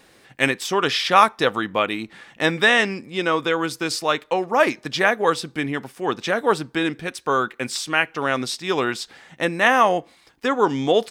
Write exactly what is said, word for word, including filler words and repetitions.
And it sort of shocked everybody. And then, you know, there was this like, oh, right, the Jaguars have been here before. The Jaguars have been in Pittsburgh and smacked around the Steelers. And now there were multiple